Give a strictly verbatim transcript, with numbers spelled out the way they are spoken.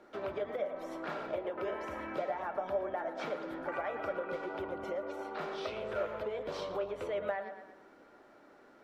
When your lips and the whips, better have a whole lot of chips, cause I ain't for no nigga giving tips. She's a bitch when you say man.